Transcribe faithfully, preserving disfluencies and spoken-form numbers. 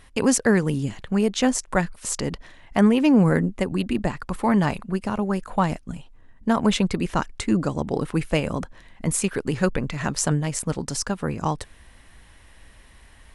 It was early yet. We had just breakfasted, and leaving word that we'd be back before night, we got away quietly, not wishing to be thought too gullible if we failed, and secretly hoping to have some nice little discovery all to